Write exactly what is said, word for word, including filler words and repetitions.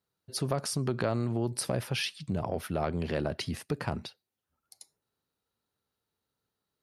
zu wachsen begann, wurden zwei verschiedene Auflagen relativ bekannt.